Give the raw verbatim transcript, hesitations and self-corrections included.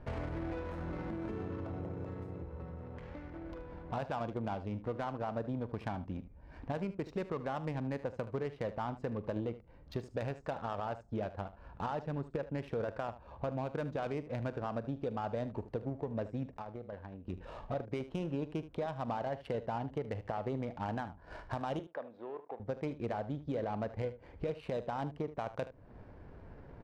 अस्सलाम वालेकुम नाज़रीन, प्रोग्राम गामदी में खुशामदीद। नाज़रीन, पिछले प्रोग्राम में हमने तसव्वुर शैतान से मुतल्लिक जिस बहस का आगाज़ किया था, आज हम उस पर अपने शुरका और मोहतरम जावेद अहमद गामदी के माबैन गुफ्तगू को मज़ीद आगे बढ़ाएंगे और देखेंगे कि क्या हमारा शैतान के बहकावे में आना हमारी कमज़ोर कुव्वत इरादी की अलामत है या शैतान के ताकत